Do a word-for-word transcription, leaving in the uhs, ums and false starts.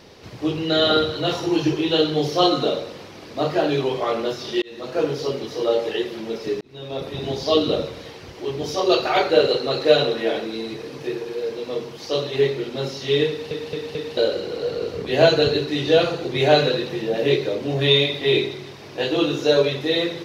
كنا نخرج إلى المصلى، ما كانوا يروحوا على المسجد، ما كانوا يصلوا صلاة العيد في المسجد، إنما في المصلى. والمصلى تعدد مكانه، يعني أنت لما بتصلي هيك بالمسجد بهذا الاتجاه وبهذا الاتجاه، هيك مو هيك هيك، هدول الزاويتين